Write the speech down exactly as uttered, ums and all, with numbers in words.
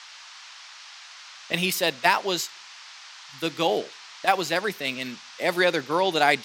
And he said that was the goal. That was everything. And every other girl that I